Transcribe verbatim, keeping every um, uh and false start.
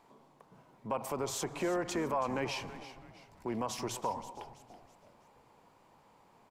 But for the security of our nation, we must respond.